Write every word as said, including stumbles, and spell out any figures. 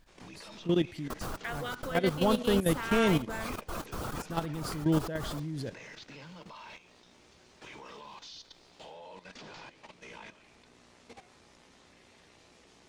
Willie Pete. Uh, that is one thing they can use. It's not against the rules to actually use it. There's the alibi. We were lost all the time on the island.